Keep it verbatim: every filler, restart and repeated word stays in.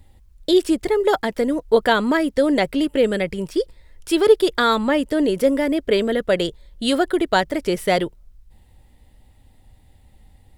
ఈ చిత్రంలో అతను ఒక అమ్మాయితో నకిలీ ప్రేమ నటించి, చివరికి ఆ అమ్మాయితో నిజంగానే ప్రేమలో పడే యువకుడి పాత్ర చేశారు.